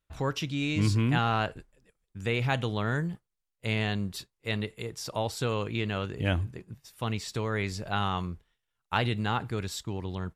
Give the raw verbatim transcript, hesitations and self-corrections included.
Portuguese, mm-hmm. uh, they had to learn, and and it's also, you know, yeah. the, the funny stories. Um, I did not go to school to learn